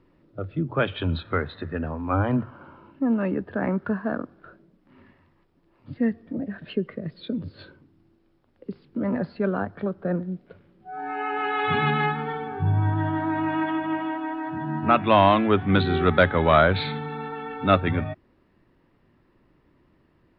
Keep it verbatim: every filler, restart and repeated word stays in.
A few questions first, if you don't mind. I know you're trying to help. Just a few questions. As many as you like, Lieutenant. Not long with Missus Rebecca Weiss. Nothing...